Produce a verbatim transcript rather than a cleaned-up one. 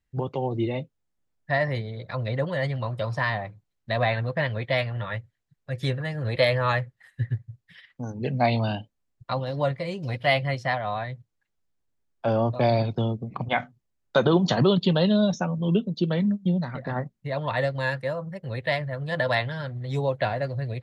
Bô tô gì đấy? Thế thì ông nghĩ đúng rồi đó, nhưng mà ông chọn sai rồi. Đại bàng là có khả năng ngụy trang ông nội. Con chim nó mới có ngụy trang thôi. Ừ, biết ngay mà. Ông lại quên cái ý ngụy trang hay sao rồi? Ờ ok, Còn tôi cũng công nhận. Tại tôi cũng chả biết con chim đấy nữa, sao tôi biết con chim đấy nó như thế nào thì, trời. thì ông loại được mà, kiểu ông thấy ngụy trang thì ông nhớ đại bàng nó vua bầu trời, đâu cần phải ngụy